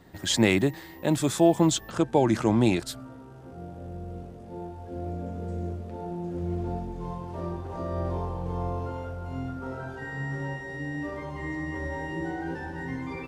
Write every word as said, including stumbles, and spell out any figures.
gesneden en vervolgens gepolychromeerd.